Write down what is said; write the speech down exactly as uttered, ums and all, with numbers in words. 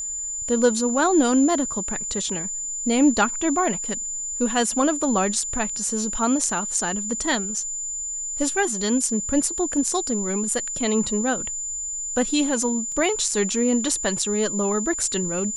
there lives a well-known medical practitioner named Doctor Barnicot, who has one of the largest practices upon the south side of the Thames. His residence and principal consulting room is at Kennington Road, but he has a branch surgery and dispensary at Lower Brixton Road